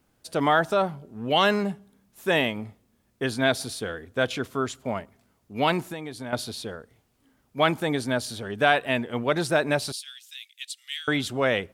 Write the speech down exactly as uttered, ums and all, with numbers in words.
to Martha, one thing is necessary. That's your first point. One thing is necessary. One thing is necessary. That and, and what is that necessary thing? It's Mary's way.